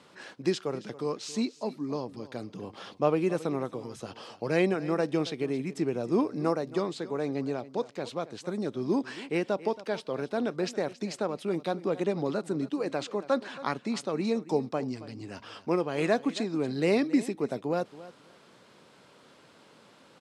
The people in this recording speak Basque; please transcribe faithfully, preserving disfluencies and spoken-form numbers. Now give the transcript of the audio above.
Disko horretako Sea of Love kantu. Ba, begiratzen orako goza. Orain Nora Jonesek ere iritzi bera du, Nora Jonesek orain gainera podcast bat estrenatu du, eta podcast horretan beste artista batzuen kantuak ere moldatzen ditu, eta askortan artista horien konpainian gainera. Bueno, ba, erakutsi duen lehen bizikoetako bat,